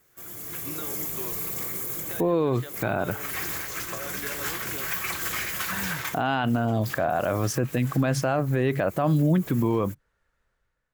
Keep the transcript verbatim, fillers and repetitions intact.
Não, não tô. Pô, cara. Ah, não, cara. Você tem que começar a ver, cara. Tá muito boa.